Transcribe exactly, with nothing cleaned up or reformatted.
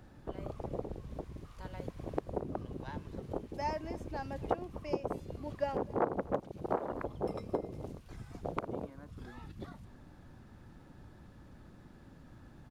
Tala. Badness number two, face, mukam.